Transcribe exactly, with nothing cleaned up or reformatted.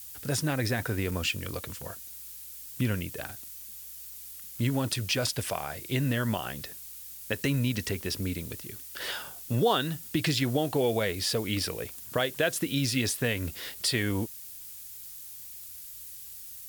But that's not exactly the emotion you're looking for. You don't need that. You want to justify in their mind that they need to take this meeting with you. One, because you won't go away so easily, right? That's the easiest thing to